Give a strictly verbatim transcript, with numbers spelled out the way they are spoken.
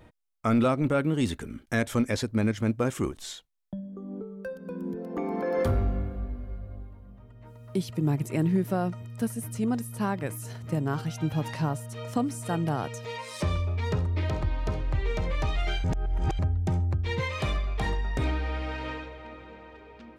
Anlagen bergen Risiken. Ad von Asset Management by Fruits. Ich bin Margit Ehrenhöfer. Das ist Thema des Tages, der Nachrichtenpodcast vom Standard.